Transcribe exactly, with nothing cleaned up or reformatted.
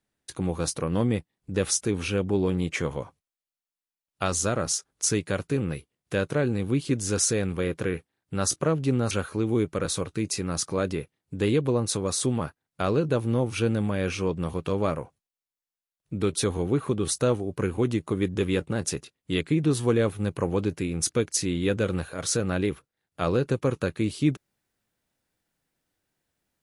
кому гастрономі, де всти вже було нічого. А зараз цей картинний, театральний вихід з ес ен ве три, насправді на жахливої пересортиці на складі, де є балансова сума, але давно вже немає жодного товару. До цього виходу став у пригоді ковід дев'ятнадцять, який дозволяв не проводити інспекції ядерних арсеналів, але тепер такий хід